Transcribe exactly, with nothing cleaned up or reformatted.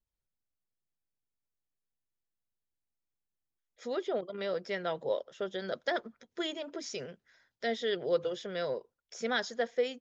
服务犬我都没有见到过，说真的，但不不一定不行，但是我都是没有，起码是在飞